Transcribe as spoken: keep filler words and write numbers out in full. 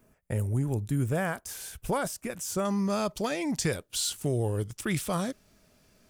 And we will do that, plus get some uh, playing tips for the three five